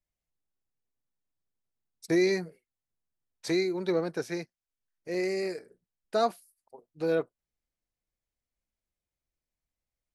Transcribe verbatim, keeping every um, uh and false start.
Sí, sí, últimamente sí. Eh, está f- de